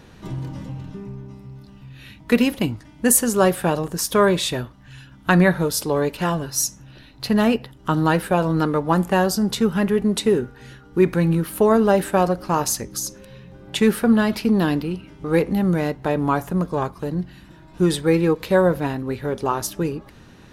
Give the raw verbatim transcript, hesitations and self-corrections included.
Good evening. This is Life Rattle, the story show. I'm your host, Lori Callis. Tonight, on Life Rattle number one thousand two hundred two, we bring you four Life Rattle classics. Two from nineteen ninety, written and read by Martha McLaughlin, whose Radio Caravan we heard last week.